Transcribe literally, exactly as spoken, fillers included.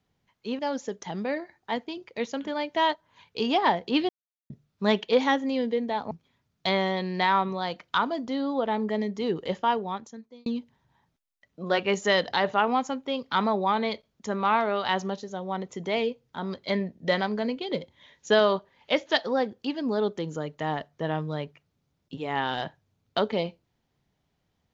Even though September, I think, or something like that. Yeah, even like it hasn't even been that long. And now I'm like, I'm gonna do what I'm gonna do. If I want something, like I said, if I want something, I'm gonna want it tomorrow as much as I want it today. I'm and then I'm gonna get it. So it's the, like even little things like that that I'm like, yeah, okay.